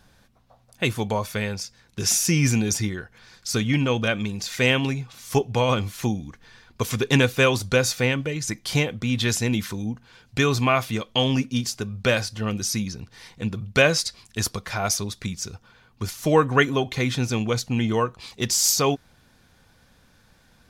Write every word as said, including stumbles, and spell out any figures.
Hey, football fans, the season is here, so you know that means family, football, and food. But for the N F L's best fan base, it can't be just any food. Bills Mafia only eats the best during the season, and the best is Picasso's Pizza. With four great locations in Western New York, it's so